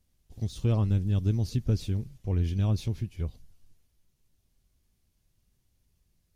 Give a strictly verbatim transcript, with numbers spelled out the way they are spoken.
Construire un avenir d'émancipation pour les générations futures.